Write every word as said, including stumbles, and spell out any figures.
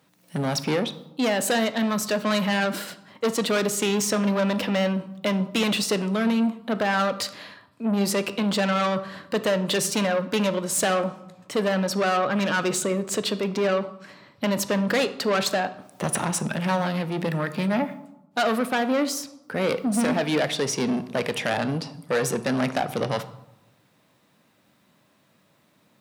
in the last few years? Yes, I, I most definitely have. It's a joy to see so many women come in and be interested in learning about music in general, but then just, you know, being able to sell to them as well. I mean, obviously, it's such a big deal, and it's been great to watch that. That's awesome. And how long have you been working there? Uh, over five years. Great. Mm-hmm. So have you actually seen, like, a trend, or has it been like that for the whole